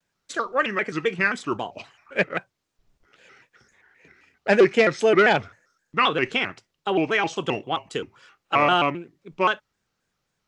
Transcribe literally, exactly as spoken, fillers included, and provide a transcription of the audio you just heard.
start running like it's a big hamster ball. And they can't slow down. No, they can't. Oh, well, they also don't want to. Um, but